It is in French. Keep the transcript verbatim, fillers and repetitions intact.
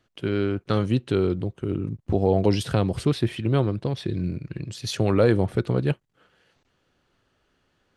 te- t'invite euh, donc euh, pour enregistrer un morceau, c'est filmé en même temps, c'est une, une session live en fait, on va dire.